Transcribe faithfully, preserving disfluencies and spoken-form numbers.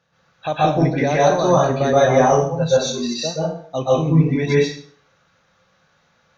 Ha pubblicato anche vari album da solista, alcuni di questi